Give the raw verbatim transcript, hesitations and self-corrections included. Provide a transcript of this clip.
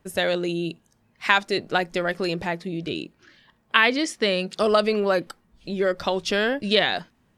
necessarily have to like directly impact who you date. I just think or loving like your culture. Yeah.